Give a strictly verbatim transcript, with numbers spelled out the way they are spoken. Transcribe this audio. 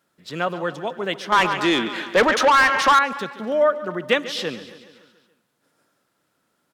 In other words, what were they trying to do? They were trying, trying to thwart the redemption